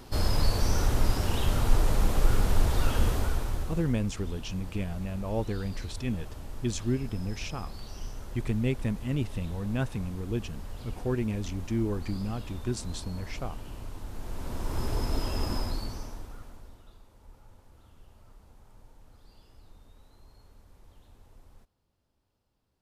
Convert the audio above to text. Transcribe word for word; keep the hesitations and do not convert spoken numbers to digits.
Other men's religion, again, and all their interest in it, is rooted in their shop. You can make them anything or nothing in religion, according as you do or do not do business in their shop.